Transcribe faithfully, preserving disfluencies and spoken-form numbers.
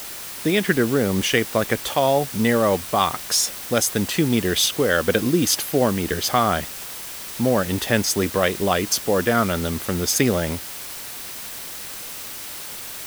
They entered a room shaped like a tall, narrow box, less than two meters square, but at least four meters high. More intensely bright lights bore down on them from the ceiling.